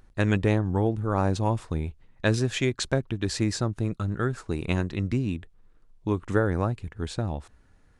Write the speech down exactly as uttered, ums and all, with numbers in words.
and Madame rolled her eyes awfully, as if she expected to see something unearthly, and, indeed, looked very like it herself.